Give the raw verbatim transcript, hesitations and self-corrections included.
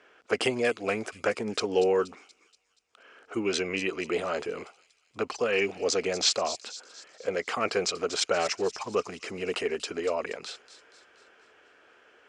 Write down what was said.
The king at length beckoned to Lord, who was immediately behind him. The play was again stopped, and the contents of the dispatch were publicly communicated to the audience.